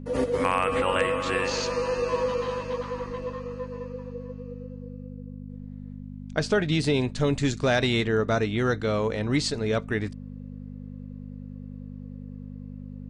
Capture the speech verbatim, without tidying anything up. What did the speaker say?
Apocalypse. I started using Tone two's Gladiator about a year ago and recently upgraded